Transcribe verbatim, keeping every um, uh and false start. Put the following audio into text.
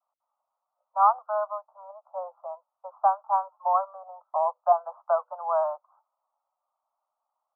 Nonverbal communication is sometimes more meaningful than the spoken words.